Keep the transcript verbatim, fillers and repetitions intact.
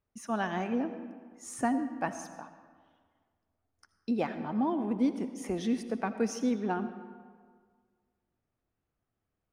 Ils sont la règle, ça ne passe pas. Il y a un moment où vous dites, c'est juste pas possible, hein.